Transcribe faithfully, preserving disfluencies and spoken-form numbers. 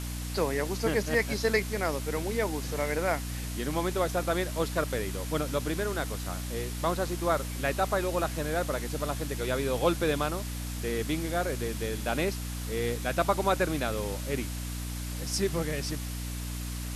Y a gusto que estoy aquí seleccionado, pero muy a gusto, la verdad. Y en un momento va a estar también Óscar Pereiro. Bueno, lo primero una cosa, eh, vamos a situar la etapa y luego la general para que sepa la gente que hoy ha habido golpe de mano de Vingegaard, del de, de danés. Eh, ¿La etapa cómo ha terminado, Eri? Sí, porque si